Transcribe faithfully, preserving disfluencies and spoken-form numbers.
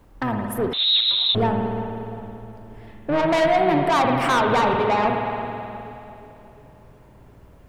อ่านหนังสือยังรู้ไหมเรื่องนั้นกลายเป็นข่าวใหญ่ไปแล้ว